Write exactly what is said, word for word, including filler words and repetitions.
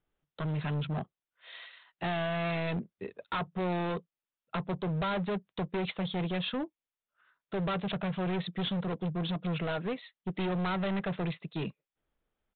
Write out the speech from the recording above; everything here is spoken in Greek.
τον μηχανισμό. Ε, από, από το budget το οποίο έχει στα χέρια σου, το budget θα καθορίσει ποιους ανθρώπους μπορείς να προσλάβεις, γιατί η ομάδα είναι καθοριστική.